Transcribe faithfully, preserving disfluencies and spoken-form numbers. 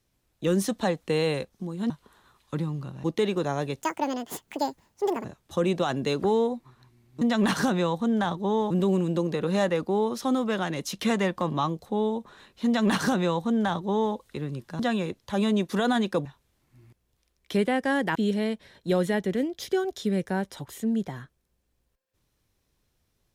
연습할 때 뭐 현 어려운가 봐요. 못 데리고 나가겠죠? 그러면은 그게 힘든가 봐요. 벌이도 안 되고 현장 나가면 혼나고 운동은 운동대로 해야 되고 선후배 간에 지켜야 될 건 많고 현장 나가면 혼나고 이러니까 현장에 당연히 불안하니까. 게다가 남에 비해 여자들은 출연 기회가 적습니다.